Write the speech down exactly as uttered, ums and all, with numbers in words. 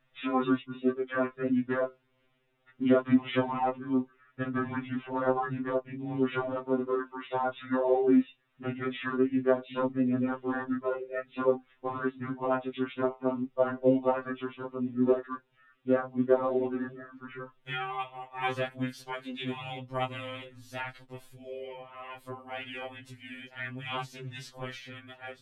She was a specific type that you got. You got people showing up who have been with you forever, and you got people who are showing up for the very first time, so you're always making sure that you got something in there for everybody. And so, whether it's new classics or stuff from uh, old classics or stuff from the new record, yeah, we got all of it in there for sure. Now, uh, Isaac, we've spoken to your old brother Zach before uh, for radio interviews, and we asked him this question as